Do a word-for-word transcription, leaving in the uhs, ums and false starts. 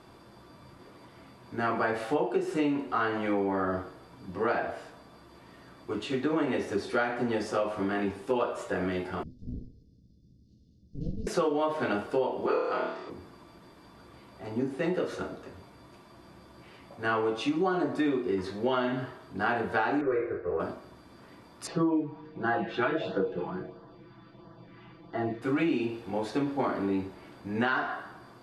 Now, by focusing on your breath, what you're doing is distracting yourself from any thoughts that may come. So often a thought will come to you, and you think of something. Now, what you want to do is, one, not evaluate the thought, two, not judge the thought, and three, most importantly, not